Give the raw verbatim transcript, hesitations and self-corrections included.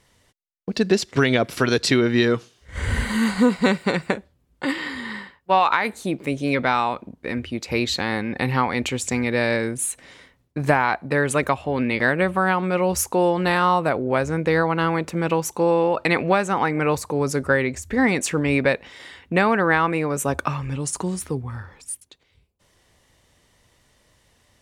What did this bring up for the two of you? Well, I keep thinking about imputation and how interesting it is that there's like a whole narrative around middle school now that wasn't there when I went to middle school. And it wasn't like middle school was a great experience for me, but no one around me was like, oh, middle school is the worst.